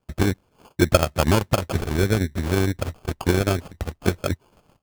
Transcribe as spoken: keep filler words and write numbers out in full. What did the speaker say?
de para tomar parte de vida y de para que quieran que